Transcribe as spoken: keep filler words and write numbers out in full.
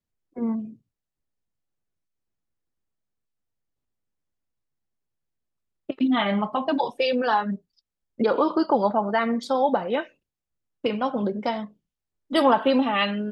Ừ. Phim Hàn mà có cái bộ phim là Dấu ước cuối cùng ở phòng giam số bảy á, phim đó cũng đỉnh cao. Nói chung là phim Hàn